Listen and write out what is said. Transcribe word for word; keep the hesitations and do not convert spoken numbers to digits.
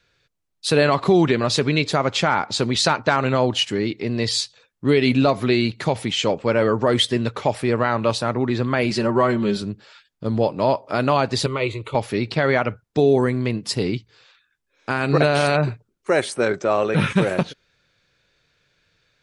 So then I called him and I said, we need to have a chat. So we sat down in Old Street in this really lovely coffee shop where they were roasting the coffee around us and had all these amazing aromas and, and whatnot. And I had this amazing coffee. Kerry had a boring mint tea. And fresh, uh, fresh though, darling, fresh.